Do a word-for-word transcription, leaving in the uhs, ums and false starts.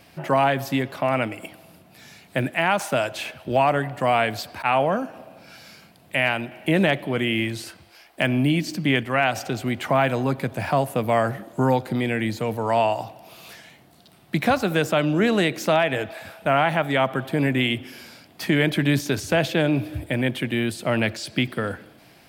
drives the economy. And as such, water drives power and inequities and needs to be addressed as we try to look at the health of our rural communities overall. Because of this, I'm really excited that I have the opportunity to introduce this session and introduce our next speaker.